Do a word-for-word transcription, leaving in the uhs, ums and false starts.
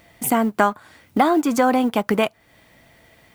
さんとラウンジ常連客で